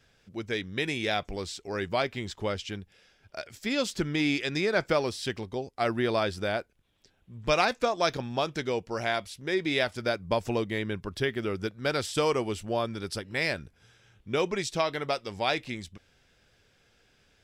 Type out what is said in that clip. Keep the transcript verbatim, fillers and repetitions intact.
with a Minneapolis or a Vikings question. Uh, feels to me, and the N F L is cyclical, I realize that, but I felt like a month ago perhaps, maybe after that Buffalo game in particular, that Minnesota was one that it's like, man, nobody's talking about the Vikings.